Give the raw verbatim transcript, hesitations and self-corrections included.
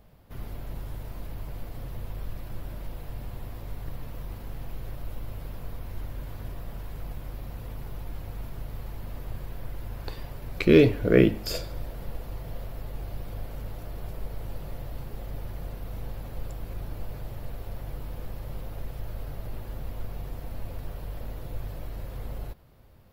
Okay, wait.